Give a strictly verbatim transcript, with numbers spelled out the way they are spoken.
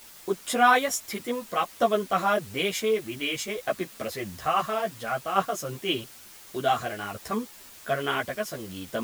उच्छ्रायस्थितिं प्राप्तवन्तः देशे विदेशे अपि प्रसिद्धाः जाताः सन्ति। उदाहरणार्थं कर्णाटकसङ्गीतम्।